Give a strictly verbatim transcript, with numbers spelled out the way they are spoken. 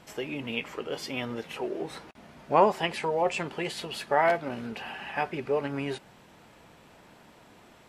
that you need for this and the tools. Well, thanks for watching. Please subscribe and happy building music.